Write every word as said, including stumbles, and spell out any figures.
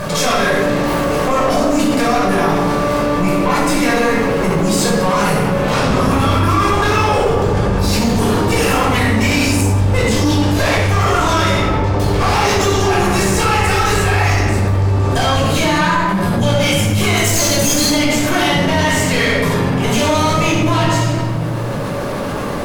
each other. But all we got now, we fight together and we survive. No, no, no, no! You will get on your knees and you will beg for her life. I am the one who decides how this ends. Oh yeah? Well, this kid's gonna be the next Grandmaster, and you'll all be watching.